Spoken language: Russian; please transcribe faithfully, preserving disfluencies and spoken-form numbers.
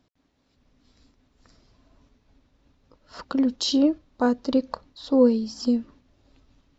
включи патрик суэйзи